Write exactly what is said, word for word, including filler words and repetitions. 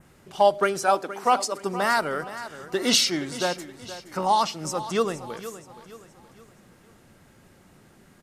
Paul brings out the crux of the matter, the issues that Colossians are dealing with.